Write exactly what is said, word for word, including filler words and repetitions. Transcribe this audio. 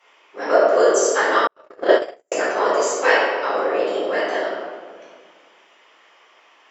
Weather boots are not popular in Singapore despite our rainy weather.